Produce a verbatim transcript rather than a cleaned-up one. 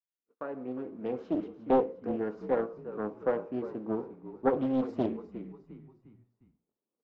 five minute message back to yourself from five years ago, what do you say?